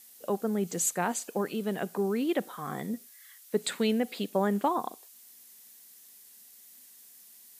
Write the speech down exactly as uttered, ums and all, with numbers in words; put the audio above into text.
openly discussed or even agreed upon between the people involved.